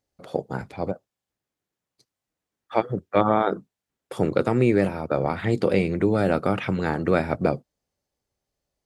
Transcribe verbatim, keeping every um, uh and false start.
ผมอะเพราะแบบ เพราะผมก็ผมก็ต้องมีเวลาแบบว่าให้ตัวเองด้วยแล้วก็ทำงานด้วยครับแบบ